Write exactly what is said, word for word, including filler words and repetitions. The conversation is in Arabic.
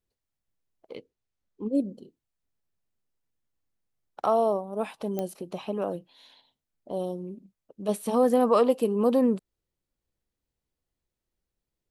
مد اه رحت المسجد ده حلو قوي. أم، بس هو زي ما بقولك المدن